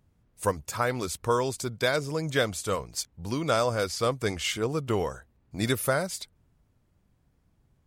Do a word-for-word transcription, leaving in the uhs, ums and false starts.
From timeless pearls to dazzling gemstones, Blue Nile has something she'll adore. Need it fast?